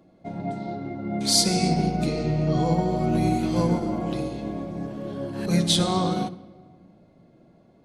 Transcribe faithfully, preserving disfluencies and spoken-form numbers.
Singing holy, holy, we join